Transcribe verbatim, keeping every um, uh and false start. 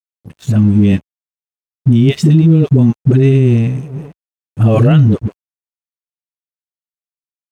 Está muy bien. Y este libro lo compré ahorrando.